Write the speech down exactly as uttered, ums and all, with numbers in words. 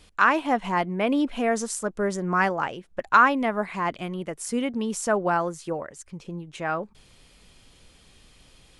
I have had many pairs of slippers in my life, but I never had any that suited me so well as yours," continued Joe.